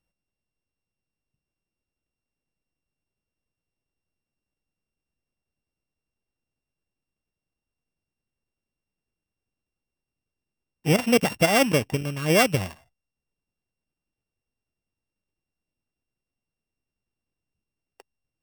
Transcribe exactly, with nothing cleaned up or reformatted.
احنا تحت امرك، كنا نعيدها.